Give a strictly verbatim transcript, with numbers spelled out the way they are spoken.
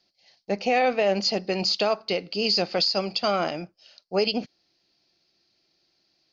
The caravans had been stopped at Giza for some time, waiting